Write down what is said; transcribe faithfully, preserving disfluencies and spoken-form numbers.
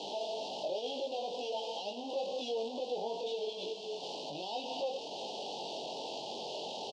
raid നടത്തിയ അൻപത്തി ഒൻപത് ഹോട്ടലുകളിൽ നാൽപ്പത്